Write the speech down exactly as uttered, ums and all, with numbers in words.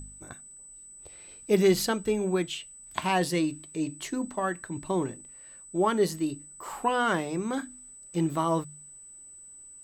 It is something which has a, a two-part component. One is the crime involved